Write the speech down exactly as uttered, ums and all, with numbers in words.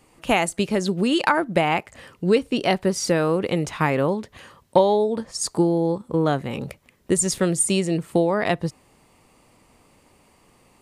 Cast, because we are back with the episode entitled Old School Loving. This is from season four, episode